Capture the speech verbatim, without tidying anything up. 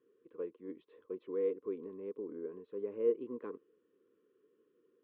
et religiøst ritual på en af naboøerne, så jeg havde ikke engang